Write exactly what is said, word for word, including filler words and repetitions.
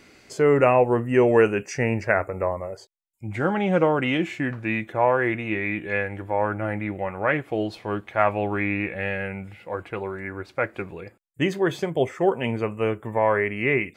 So I'll reveal where the change happened on us. Germany had already issued the Kar eighty-eight and Gewehr ninety-one rifles for cavalry and artillery respectively. These were simple shortenings of the Gewehr eighty-eight,